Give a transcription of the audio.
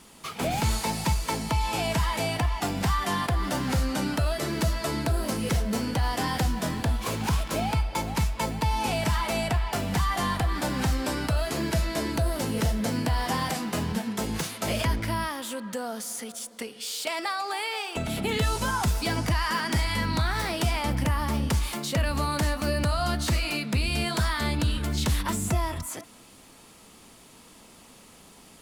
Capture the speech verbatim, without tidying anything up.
Досить, ти ще налий, любов п'янка не має край, червоне вино чи біла ніч, а серце